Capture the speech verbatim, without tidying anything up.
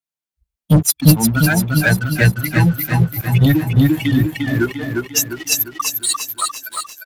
Insbesondere bei der Fertigung von viel, viel, viel, viel